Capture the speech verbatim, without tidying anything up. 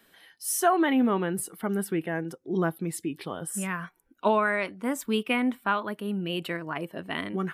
So many moments from this weekend left me speechless. Yeah. Or this weekend felt like a major life event. one